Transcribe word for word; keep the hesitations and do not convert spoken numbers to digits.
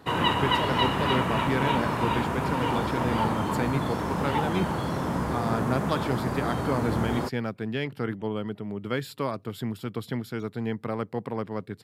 Špeciálne podkladové papiere do tej špeciálnej tlačiarne mám ceny pod potravinami a natlačím si tie aktuálne zmeny cien na ten deň, ktorých bolo, dajme tomu, dvesto a to, si museli, to ste museli za ten deň prele, poprelepovať tie